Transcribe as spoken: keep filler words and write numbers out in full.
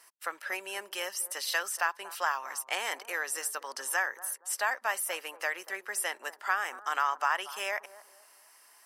From premium gifts to show-stopping flowers and irresistible desserts, start by saving thirty-three percent with Prime on all body care